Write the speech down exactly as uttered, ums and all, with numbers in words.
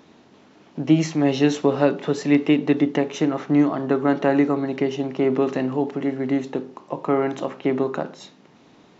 These measures will help facilitate the detection of new underground telecommunication cables and hopefully reduce the occurrence of cable cuts